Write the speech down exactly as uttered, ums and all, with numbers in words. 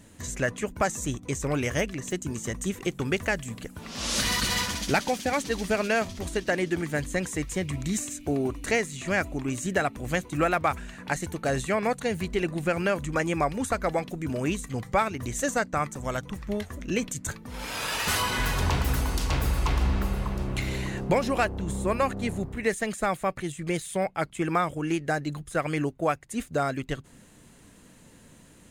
législature passée et selon les règles, cette initiative est tombée caduque. La conférence des gouverneurs pour cette année deux mille vingt-cinq se tient du dix au treize juin à Kolwezi dans la province du Lualaba. À cette occasion, notre invité, le gouverneur du Maniema Moussa Kabwankoubi Moïse, nous parle de ses attentes. Voilà tout pour les titres. Bonjour à tous. Au Nord Kivu, plus de cinq cents enfants présumés sont actuellement enrôlés dans des groupes armés locaux actifs dans le territoire